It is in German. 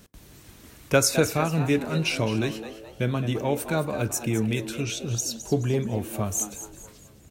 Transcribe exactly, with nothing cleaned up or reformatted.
Das Verfahren wird anschaulich, wenn man die Aufgabe als geometrisches Problem auffasst.